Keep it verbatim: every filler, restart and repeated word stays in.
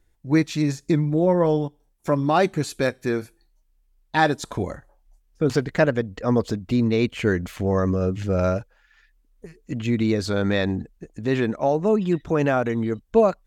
which is immoral from my perspective at its core. So it's a kind of a, almost a denatured form of uh, Judaism and vision. Although you point out in your book